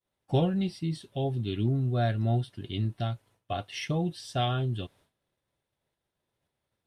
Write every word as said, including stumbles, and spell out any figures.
Cornices of the room were mostly intact, but showed signs of use.